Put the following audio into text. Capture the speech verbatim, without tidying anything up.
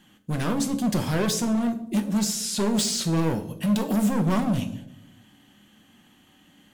When I was looking to hire someone, it was so slow and overwhelming.